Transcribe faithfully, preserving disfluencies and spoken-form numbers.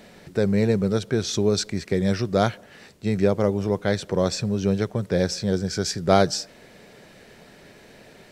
Também lembrando as pessoas que querem ajudar, de enviar para alguns locais próximos de onde acontecem as necessidades.